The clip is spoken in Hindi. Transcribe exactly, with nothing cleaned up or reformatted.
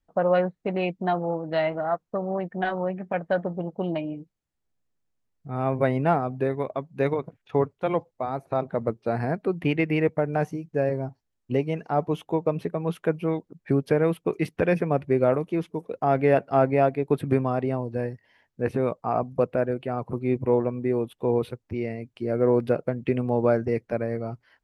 परवरिश के लिए इतना वो हो जाएगा। अब तो वो इतना वो है कि पढ़ता तो बिल्कुल नहीं है। हाँ वही ना। अब देखो, अब देखो, छोट चलो पाँच साल का बच्चा है तो धीरे धीरे पढ़ना सीख जाएगा। लेकिन आप उसको कम से कम उसका जो फ्यूचर है उसको इस तरह से मत बिगाड़ो कि उसको आगे आगे आगे कुछ बीमारियां हो जाए। जैसे आप बता रहे हो कि आंखों की प्रॉब्लम भी उसको हो सकती है कि अगर वो कंटिन्यू मोबाइल देखता रहेगा